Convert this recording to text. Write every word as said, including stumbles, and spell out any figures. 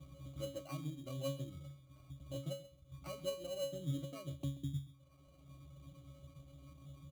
But I don't know what's in there. Okay? I don't know what's in here.